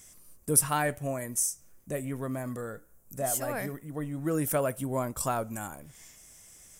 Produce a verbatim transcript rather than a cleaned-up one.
those high points that you remember that sure. like you, where you really felt like you were on cloud nine.